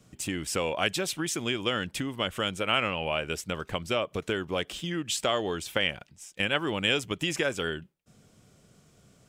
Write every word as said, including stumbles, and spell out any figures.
Too. So I just recently learned two of my friends, and I don't know why this never comes up, but they're like huge Star Wars fans, and everyone is, but these guys are